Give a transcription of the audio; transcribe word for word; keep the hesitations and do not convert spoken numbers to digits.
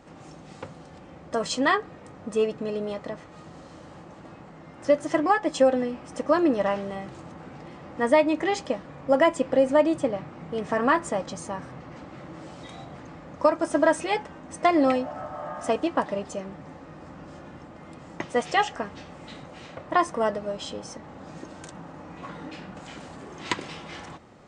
Толщина девять миллиметров. Цвет циферблата черный, стекло минеральное. На задней крышке логотип производителя и информация о часах. Корпус и браслет стальной, с ай пи-покрытием. Застежка раскладывающаяся.